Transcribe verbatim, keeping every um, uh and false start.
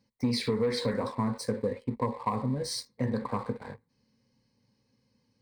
These rivers are the haunts of the hippopotamus and the crocodile.